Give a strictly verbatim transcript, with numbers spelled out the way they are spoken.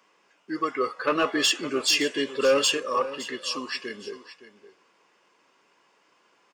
über durch Cannabis induzierte tranceartige Zustände.